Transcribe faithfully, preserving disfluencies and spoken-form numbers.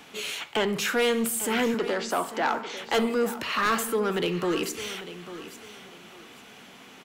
and transcend their self-doubt and move past the limiting beliefs.